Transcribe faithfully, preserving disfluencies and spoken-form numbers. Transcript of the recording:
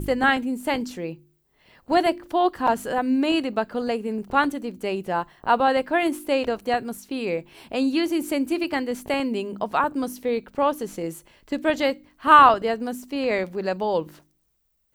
the nineteenth century. Weather forecasts are made by collecting quantitative data about the current state of the atmosphere and using scientific understanding of atmospheric processes to project how the atmosphere will evolve.